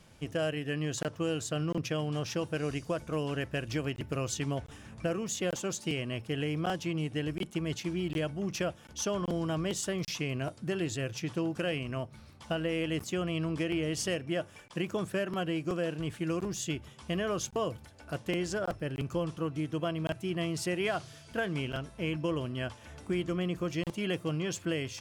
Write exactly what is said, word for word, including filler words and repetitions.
I militari del New South Wales annuncia uno sciopero di quattro ore per giovedì prossimo. La Russia sostiene che le immagini delle vittime civili a Bucha sono una messa in scena dell'esercito ucraino. Alle elezioni in Ungheria e Serbia riconferma dei governi filorussi e nello sport attesa per l'incontro di domani mattina in Serie A tra il Milan e il Bologna. Qui Domenico Gentile con News Flash.